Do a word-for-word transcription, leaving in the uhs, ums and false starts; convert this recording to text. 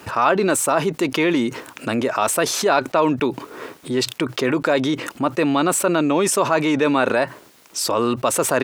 ಹಾಡಿನ ಸಾಹಿತ್ಯ ಕೇಳಿ ನನಗೆ ಅಸಹ್ಯ ಆಗ್ತಾ ಉಂಟು. ಎಷ್ಟು ಕೆಡುಕಾಗಿ ಮತ್ತೆ ಮನಸ್ಸನ್ನು ನೋಯಿಸೋ ಹಾಗೆ ಇದೆ ಮಾರ್ರೆ. ಸ್ವಲ್ಪ ಸ ಸರಿ